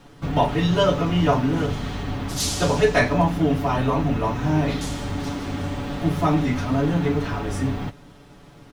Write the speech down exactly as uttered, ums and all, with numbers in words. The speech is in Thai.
บอกให้เลิกก็ไม่ยอมเลิกจะบอกให้แต่งก็มาฟูมไฟร้องห่มร้องไห้กูฟังกี่ครั้งแล้วเรื่องนี้กูถามเลยสิ